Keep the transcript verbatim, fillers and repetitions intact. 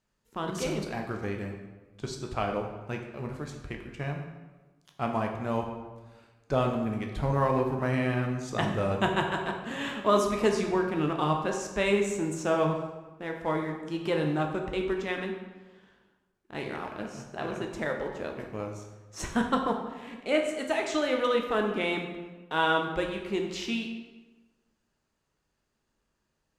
Fun it game. It sounds aggravating. Just the title. Like, when I first see Paper Jam, I'm like, no, done. I'm going to get toner all over my hands. I'm done. Well, it's because you work in an office space, and so, therefore, you're, you get enough of paper jamming at your office. That was a terrible joke. It was. So, it's it's actually a really fun game, um, but you can cheat